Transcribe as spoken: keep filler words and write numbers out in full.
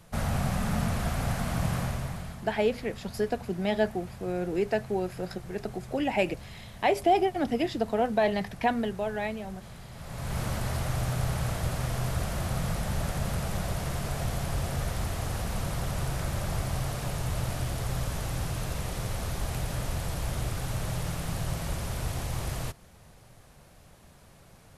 ده هيفرق في شخصيتك، في دماغك، وفي رؤيتك، وفي خبرتك، وفي كل حاجه. عايز تهاجر ما تهاجرش، ده قرار بقى انك تكمل بره يعني او ما.